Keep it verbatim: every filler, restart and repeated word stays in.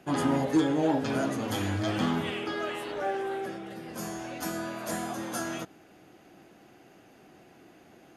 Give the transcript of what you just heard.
Once more, get along, that's all.